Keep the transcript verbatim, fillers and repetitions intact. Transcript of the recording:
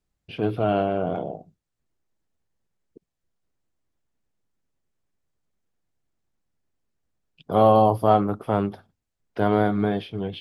شايفها. اه، فاهمك فهمت. تمام، ماشي ماشي.